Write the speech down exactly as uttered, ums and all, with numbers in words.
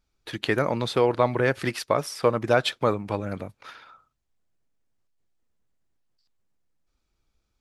Türkiye'den. Ondan sonra oradan buraya FlixBus. Sonra bir daha çıkmadım Polonya'dan.